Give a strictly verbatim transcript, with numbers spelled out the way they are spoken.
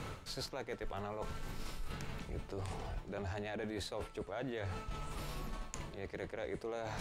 persis lah kayak tip analog gitu, dan hanya ada di Softube aja. Ya kira-kira itulah